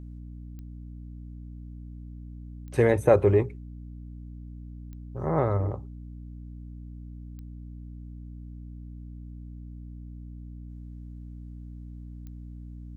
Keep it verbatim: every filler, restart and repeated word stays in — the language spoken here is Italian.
Sei mai stato lì? Ah,